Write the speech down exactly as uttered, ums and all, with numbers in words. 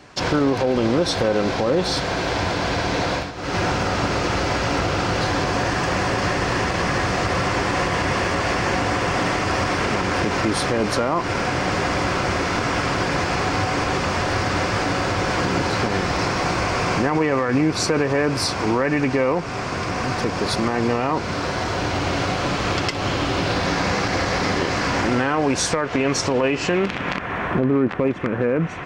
Screw holding this head in place. Take these heads out. Okay. Now we have our new set of heads ready to go. Take this magnet out. Now we start the installation of the replacement heads.